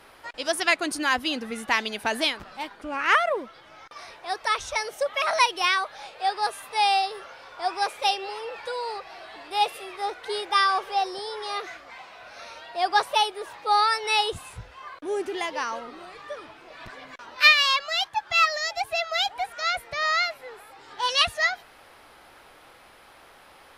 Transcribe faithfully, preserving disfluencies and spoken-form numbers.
E você vai continuar vindo visitar a mini fazenda? É claro! Eu tô achando super legal, eu gostei, eu gostei muito desse daqui da ovelhinha, eu gostei dos pôneis. Muito legal. Muito. Ah, é muito peludo e muito gostosos. Ele é só